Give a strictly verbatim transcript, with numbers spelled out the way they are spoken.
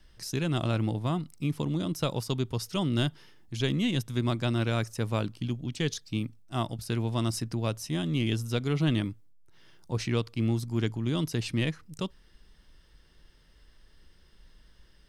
Syrena alarmowa informująca osoby postronne, że nie jest wymagana reakcja walki lub ucieczki, a obserwowana sytuacja nie jest zagrożeniem. Ośrodki mózgu regulujące śmiech to